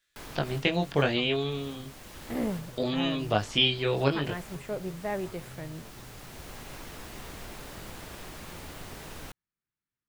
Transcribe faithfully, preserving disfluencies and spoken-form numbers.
También tengo por ahí un, un um, vasillo. Bueno, quite nice. I'm sure it'll be very different.